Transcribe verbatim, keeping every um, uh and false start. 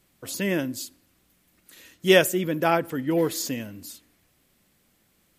our sins. Yes, even died for your sins.